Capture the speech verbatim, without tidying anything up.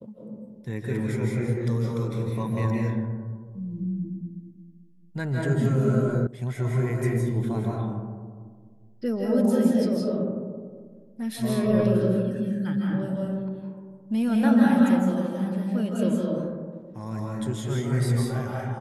对，各种设施都都挺方便的。嗯，那你这个平时会自己做饭吗？对，我会自己做，但是有的时候也很懒，我没有那么爱做饭，但是会做。啊，这是一个小爱好。